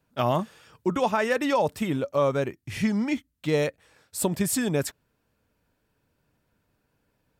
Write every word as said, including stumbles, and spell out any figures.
Ja. Och då hajade jag till över hur mycket som till synes